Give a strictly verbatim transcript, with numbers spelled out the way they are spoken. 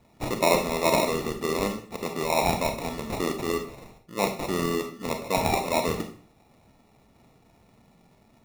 det bare noe rare ved bøen, at det er annet som støter, at